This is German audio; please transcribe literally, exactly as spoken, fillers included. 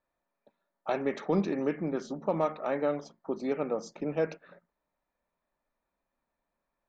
Ein mit Hund inmitten des Supermarkteingangs posierender Skinhead